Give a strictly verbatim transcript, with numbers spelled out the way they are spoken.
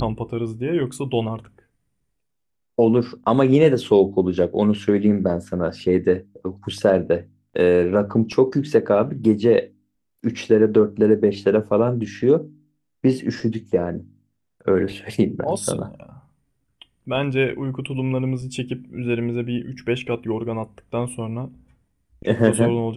kamp atarız diye, yoksa don artık. Olur ama yine de soğuk olacak. Onu söyleyeyim ben sana şeyde Husser'de. Ee, rakım çok yüksek abi. Gece üçlere, dörtlere, beşlere falan düşüyor. Biz üşüdük yani. Öyle söyleyeyim ben Olsun sana. ya. Bence uyku tulumlarımızı çekip üzerimize bir üç beş kat yorgan attıktan sonra çok da sorun olacak.